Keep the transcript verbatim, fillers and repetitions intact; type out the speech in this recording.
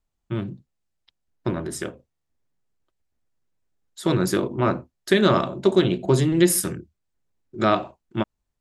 うん。そうなんですよ。そうなんですよ。まあ、というのは、特に個人レッスンが、まあ